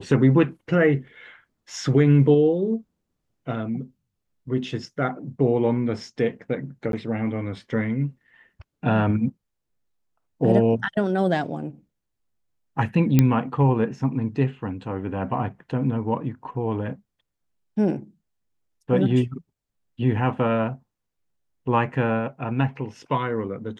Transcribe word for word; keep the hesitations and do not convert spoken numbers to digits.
So we would play swing ball, um, which is that ball on the stick that goes around on a string. Um, or I don't, I don't know that one. I think you might call it something different over there, but I don't know what you call it. Hmm. But you sure. you have a like a, a metal spiral at the